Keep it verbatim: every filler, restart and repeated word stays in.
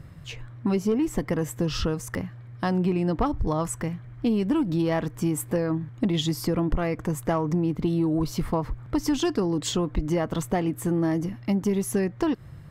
Василиса Коростышевская, Ангелина Поплавская и другие артисты. Режиссером проекта стал Дмитрий Иосифов. По сюжету лучшего педиатра столицы Надя интересует только